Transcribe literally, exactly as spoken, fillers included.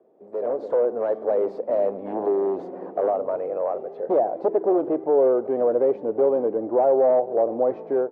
They don't store it in the right place, and you lose a lot of money and a lot of material. Yeah, typically when people are doing a renovation, they're building, they're doing drywall, a lot of moisture.